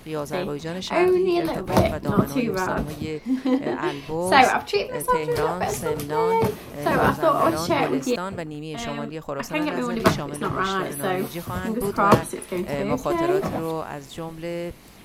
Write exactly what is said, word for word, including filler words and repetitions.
توی آذربایجان شرقی ارتباط و دامنه‌های استان‌های البرز، تهران، سمنان، مازندران، گلستان و نیمه شمالی خراسان رضوی شامل مشت‌های نارنجی خواهند بود و مخاطراتی رو از جمله